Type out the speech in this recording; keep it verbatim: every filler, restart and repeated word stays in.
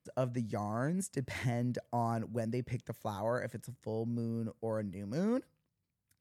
of the yarns depend on when they pick the flower, if it's a full moon or a new moon.